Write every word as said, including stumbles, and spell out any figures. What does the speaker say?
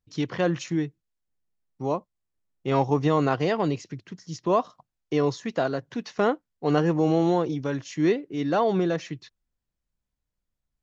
qui est prêt à le tuer. Tu vois? Et on revient en arrière, on explique toute l'histoire. Et ensuite, à la toute fin, on arrive au moment où il va le tuer. Et là, on met la chute.